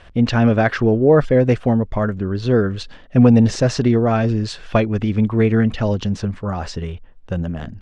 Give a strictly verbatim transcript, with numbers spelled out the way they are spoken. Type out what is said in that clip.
In time of actual warfare, they form a part of the reserves, and when the necessity arises, fight with even greater intelligence and ferocity than the men.